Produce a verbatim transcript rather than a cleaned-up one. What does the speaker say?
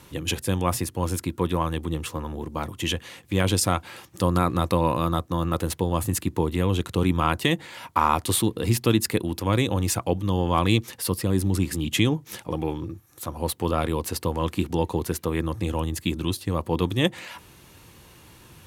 že chcem vlastniť spoluvlastnícky podiel, ale nebudem členom Urbaru. Čiže viaže sa to na, na, to, na, na ten spoluvlastnícky podiel, že ktorý máte. A to sú historické útvary, oni sa obnovovali, socializmus ich zničil, lebo sa hospodárilo cestou veľkých blokov, cestou jednotných roľníckych družstiev a podobne.